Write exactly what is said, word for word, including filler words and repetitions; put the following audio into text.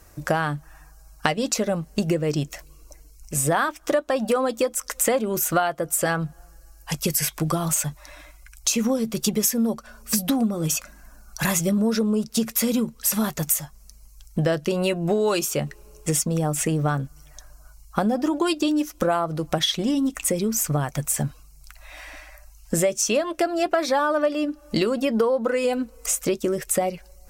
Ка, а вечером и говорит: «Завтра пойдем, отец, к царю свататься». Отец испугался. «Чего это тебе, сынок, вздумалось? Разве можем мы идти к царю свататься?» «Да ты не бойся», — засмеялся Иван. А на другой день и вправду пошли они к царю свататься. «Зачем ко мне пожаловали, люди добрые?» — встретил их царь.